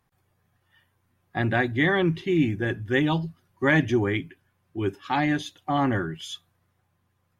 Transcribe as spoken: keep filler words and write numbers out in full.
And I guarantee that they'll graduate with highest honors.